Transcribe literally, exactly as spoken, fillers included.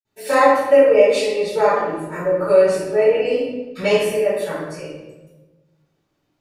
The fact that the reaction is rapid and occurs readily makes it attractive.